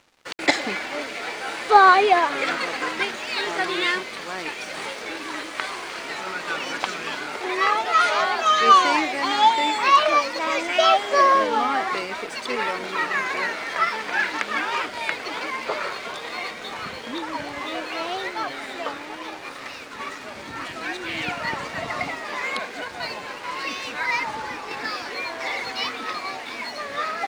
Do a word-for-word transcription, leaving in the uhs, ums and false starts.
Fire! Do you see they're not deep? It might be if it's too long.